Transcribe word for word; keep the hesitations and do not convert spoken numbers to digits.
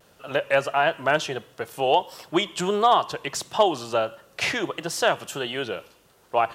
as I mentioned before, we do not expose the cube itself to the user, right?